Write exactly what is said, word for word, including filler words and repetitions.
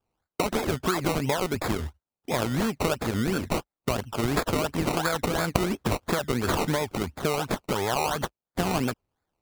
I got a pretty good barbecue. While you prep your meat, like grease truck you forgot to empty, prepping to smoke your pork, the log, telling the